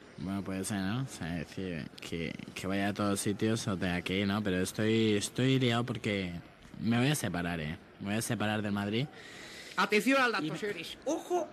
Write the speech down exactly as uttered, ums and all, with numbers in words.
Bueno, puede ser, ¿no? O sea, decir que, que vaya a todos sitios o de aquí, ¿no? Pero estoy, estoy liado porque me voy a separar, ¿eh? Me voy a separar del Madrid. Atención al dato, señores. ¡Ojo!